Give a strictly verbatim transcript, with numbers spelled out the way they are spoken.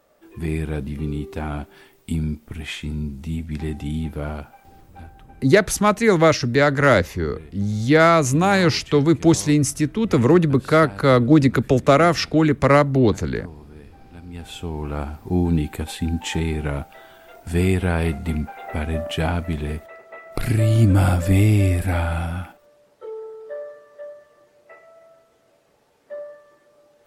vera divinità, imprescindibile diva. Я посмотрел вашу биографию. Я знаю, что вы после института вроде бы как годика полтора в школе поработали. Primavera.